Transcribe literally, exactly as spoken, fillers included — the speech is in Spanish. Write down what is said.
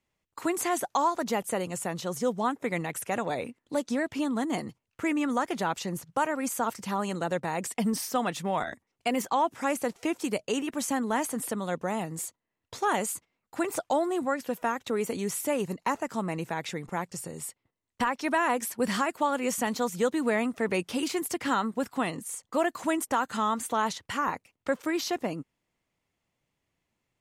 Quince has all the jet-setting essentials you'll want for your next getaway, like European linen, premium luggage options, buttery soft Italian leather bags, and so much more. And is all priced at fifty to eighty percent less than similar brands. Plus, Quince only works with factories that use safe and ethical manufacturing practices. Pack your bags with high-quality essentials you'll be wearing for vacations to come with Quince. Go to quince.com slash pack for free shipping.